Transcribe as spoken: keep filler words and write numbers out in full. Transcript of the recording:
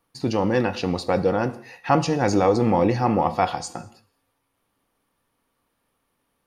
تو جامعه نقش مثبت دارند، همچنین از لحاظ مالی هم موفق هستند.